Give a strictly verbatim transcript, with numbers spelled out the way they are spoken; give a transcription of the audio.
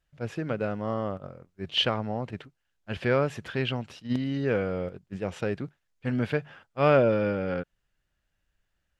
Passez, madame, hein, euh, vous êtes charmante et tout. Elle fait, oh, c'est très gentil euh, de dire ça et tout. Puis elle me fait, oh, euh,